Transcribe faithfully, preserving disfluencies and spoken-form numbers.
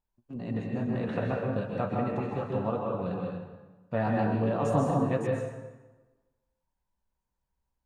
إن إن فعلًا الخدمات بتاعة البنية التحتية اتطورت و فيعني وأصلًا